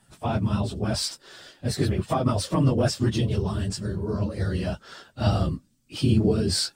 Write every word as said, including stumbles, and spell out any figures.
five miles west, excuse me, five miles from the West Virginia line. It's a very rural area. Um, he was